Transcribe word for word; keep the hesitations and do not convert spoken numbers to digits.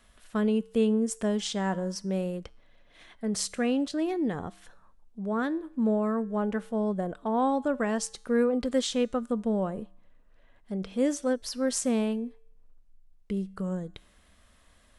Funny things those shadows made, and strangely enough, one more wonderful than all the rest grew into the shape of the boy, and his lips were saying, "Be good."